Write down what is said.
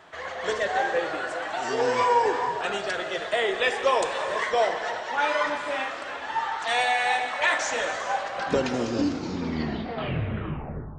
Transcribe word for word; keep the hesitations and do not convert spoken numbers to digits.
Look at them babies. I need y'all to get it. Hey, let's go. Let's go. Quiet on the set. And action.